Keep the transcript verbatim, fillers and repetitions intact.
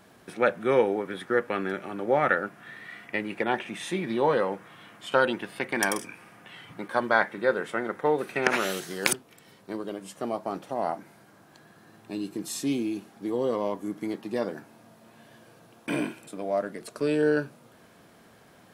let go of his grip on the on the water, and you can actually see the oil starting to thicken out and come back together. So I'm going to pull the camera out here, and we're going to just come up on top, and you can see the oil all grouping it together. So the water gets clear,